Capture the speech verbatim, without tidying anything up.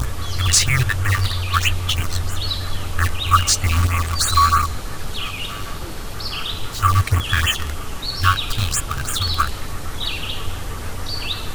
It was here that men worshiped Jesus, and blood-stained of sorrow. Some compassion, not peace but a sword.